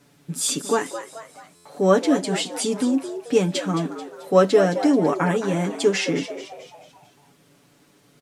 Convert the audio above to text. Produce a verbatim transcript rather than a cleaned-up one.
奇怪，活着就是基督，变成活着对我而言就是